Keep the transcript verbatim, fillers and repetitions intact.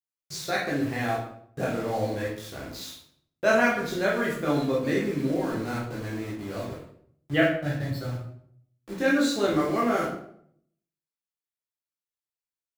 second half that it all makes sense. That happens in every film, but maybe more in that than any of the other. Yep, I think so. Dennis Lim, I want to